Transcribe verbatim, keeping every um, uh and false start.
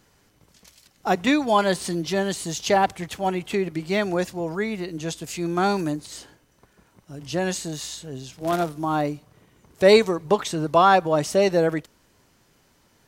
I do want us in Genesis chapter twenty-two to begin with. We'll read it in just a few moments. Uh, Genesis is one of my favorite books of the Bible. I say that every time.